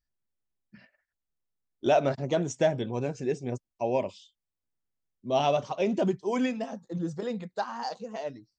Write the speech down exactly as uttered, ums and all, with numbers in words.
لا ما احنا كده بنستهبل، ما هو ده نفس الاسم يا اسطى، ما تحورش. ما بتح... انت بتقول ان هت- السبيلنج بتاعها اخرها الف.